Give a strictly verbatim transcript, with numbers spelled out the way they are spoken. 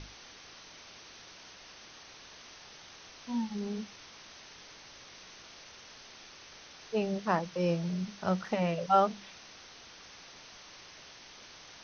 อืมจริงค่ะจริงโอเคก็